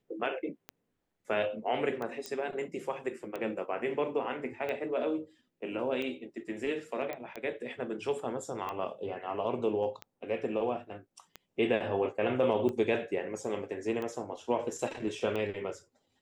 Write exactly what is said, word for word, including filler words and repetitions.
في الماركتنج، فعمرك ما هتحس بقى ان انت في وحدك في المجال ده. بعدين برضو عندك حاجه حلوه قوي اللي هو ايه، انت بتنزلي تتفرجي على حاجات احنا بنشوفها مثلا على يعني على ارض الواقع، حاجات اللي هو احنا ايه ده، هو الكلام ده موجود بجد. يعني مثلا لما تنزلي مثلا مشروع في الساحل الشمالي مثلا،